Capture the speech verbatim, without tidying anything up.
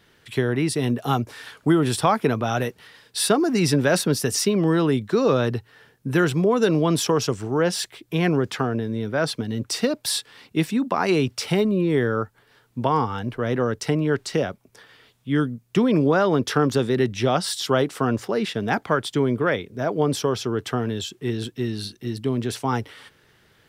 securities. And um, we were just talking about it. Some of these investments that seem really good, there's more than one source of risk and return in the investment. And tips, if you buy a ten-year bond, right, or a ten-year tip, you're doing well in terms of it adjusts, right, for inflation. That part's doing great. That one source of return is is is is doing just fine.